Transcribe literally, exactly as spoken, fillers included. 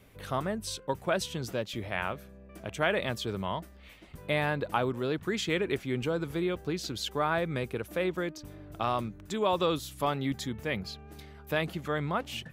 comments or questions that you have. I try to answer them all. And I would really appreciate it if you enjoy the video. Please subscribe, make it a favorite, um, do all those fun YouTube things. Thank you very much.